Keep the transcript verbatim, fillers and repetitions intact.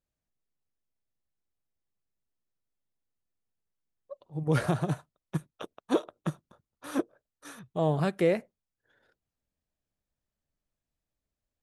어, 뭐야? 어, 할게.